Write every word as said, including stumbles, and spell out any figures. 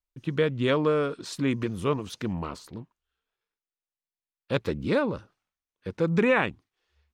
У тебя дело с лейбензоновским маслом. Это дело? Это дрянь.